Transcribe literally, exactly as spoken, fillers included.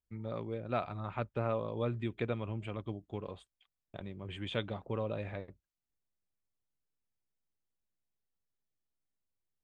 لا و- لا، انا حتى والدي وكده ما لهمش علاقه بالكوره اصلا، يعني ما مش بيشجع كوره ولا اي حاجه.